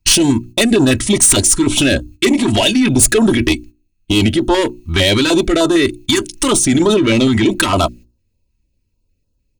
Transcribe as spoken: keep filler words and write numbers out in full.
പക്ഷം എന്റെ നെറ്റ്ഫ്ലിക്സ് സബ്സ്ക്രിപ്ഷന് എനിക്ക് വലിയ ഡിസ്കൗണ്ട് കിട്ടി. എനിക്കിപ്പോ വേവലാതിപ്പെടാതെ എത്ര സിനിമകൾ വേണമെങ്കിലും കാണാം.